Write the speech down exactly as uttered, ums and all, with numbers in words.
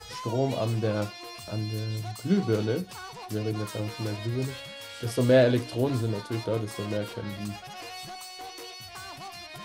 Strom an der, an der Glühbirne, wir reden jetzt einfach von der Glühbirne, desto mehr Elektronen sind natürlich da, desto mehr können die